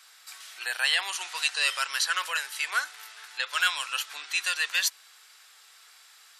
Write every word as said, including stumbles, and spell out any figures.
Le rallamos un poquito de parmesano por encima, le ponemos los puntitos de pesto